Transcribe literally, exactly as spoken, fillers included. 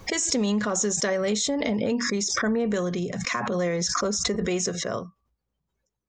Histamine causes dilation and increased permeability of capillaries close to the basophil.